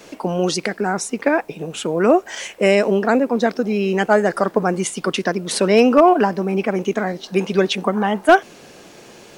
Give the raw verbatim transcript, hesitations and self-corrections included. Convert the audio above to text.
con musica classica e non solo, eh, un grande concerto di Natale dal Corpo Bandistico Città di Bussolengo la domenica ventitré, ventidue alle cinque e mezza.